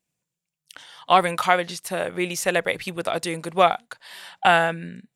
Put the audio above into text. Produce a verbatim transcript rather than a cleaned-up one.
are encouraged to really celebrate people that are doing good work. Um,